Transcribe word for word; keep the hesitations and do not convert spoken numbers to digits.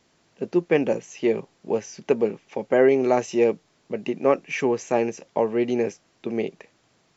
the two pandas here were suitable for pairing last year but did not show signs of readiness to mate